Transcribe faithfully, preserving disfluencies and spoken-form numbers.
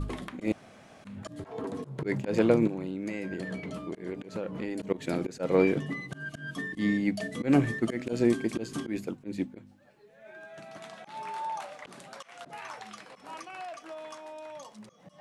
Eh, tuve que hacer las nueve y media, tuve ver eh, introducción al desarrollo. Y bueno, ¿tú qué clase, qué clase tuviste al principio?